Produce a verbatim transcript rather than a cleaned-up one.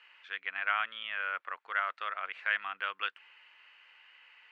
že generální prokurátor Avichaj Mandelblit